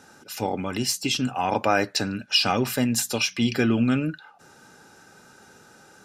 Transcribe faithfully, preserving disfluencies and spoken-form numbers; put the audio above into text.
formalistischen Arbeiten Schaufensterspiegelungen